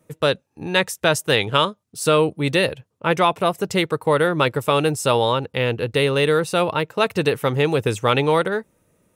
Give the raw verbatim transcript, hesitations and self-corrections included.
But next best thing, huh? So we did. I dropped off the tape recorder, microphone, and so on, and a day later or so, I collected it from him with his running order.